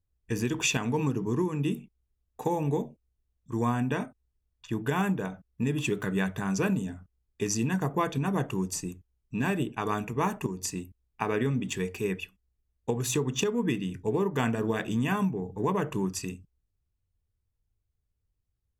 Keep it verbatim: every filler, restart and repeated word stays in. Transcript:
ezirikushangwa omuri Burundi, Congo, Rwanda, Uganda n'ebicweka bya Tanzania eziine akakwate n'Abatutsi nari abantu batutsi abari omu bicweka ebyo. Obusyo bukye bubiri obw'oruganda rwa Inyambo obw'Abatutsi